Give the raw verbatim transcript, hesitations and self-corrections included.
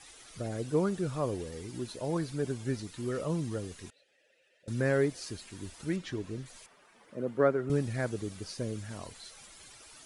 By going to Holloway was always meant a visit to her own relatives, a married sister with three children, and a brother who inhabited the same house.